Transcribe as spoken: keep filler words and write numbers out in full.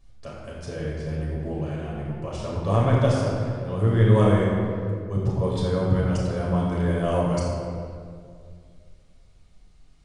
että se, se ei niin mulle enää niin passaa. Mutta onhan me tässä, meillä on hyvin nuoria huippukoutseja Opinasta ja Mantelia ja Aukasta.